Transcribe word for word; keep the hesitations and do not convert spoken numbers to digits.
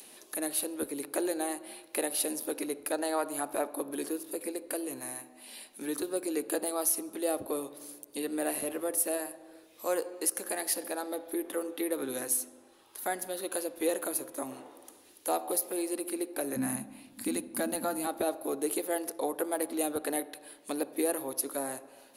Connection पर click कर लेना है। कनेक्शंस पर क्लिक करने के बाद यहाँ पे आपको ब्लूटूथ पर क्लिक कर लेना है। ब्लूटूथ पर क्लिक करने के बाद सिंपली आपको ये जो मेरा हेडबड्स है और इसका कनेक्शन का नाम है पी ट्वेंटी डब्ल्यू एस। तो फ्रेंड्स मैं इसको कैसे पेयर कर सकता हूँ, तो आपको इस पर इजीली क्लिक कर लेना है। क्लिक करने के बाद यहाँ पे आपको देखिए फ्रेंड्स ऑटोमेटिकली यहाँ पे कनेक्ट मतलब पेयर हो चुका है।